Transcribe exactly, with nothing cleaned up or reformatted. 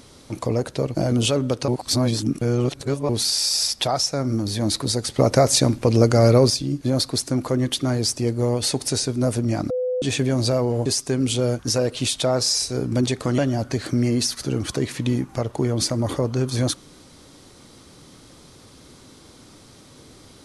kolektor. Żelbeton rozgrywał z czasem, w związku z eksploatacją podlega erozji, w związku z tym konieczna jest jego sukcesywna wymiana. Będzie się wiązało z tym, że za jakiś czas będzie konieczna tych miejsc, w którym w tej chwili parkują samochody, w związku